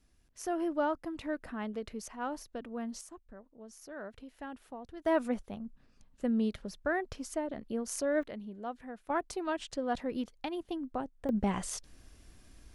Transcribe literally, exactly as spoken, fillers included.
So he welcomed her kindly to his house, but when supper was served, he found fault with everything. The meat was burnt, he said, and ill served, and he loved her far too much to let her eat anything but the best.